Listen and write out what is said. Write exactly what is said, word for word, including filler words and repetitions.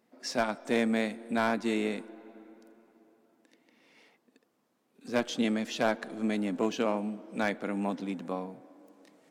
sa téme nádeje. Začneme však v mene Božom najprv modlitbou.